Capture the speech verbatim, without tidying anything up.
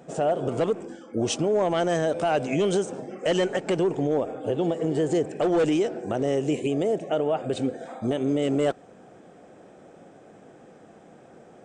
صار بالضبط. وشنو معناها قاعد ينجز الا ناكده لكم، هو هذوما انجازات اوليه معناها لحمايه الارواح باش ما